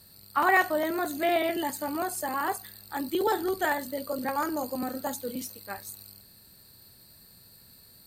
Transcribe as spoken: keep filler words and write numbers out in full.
Ahora podemos ver las famosas antiguas rutas del contrabando como rutas turísticas.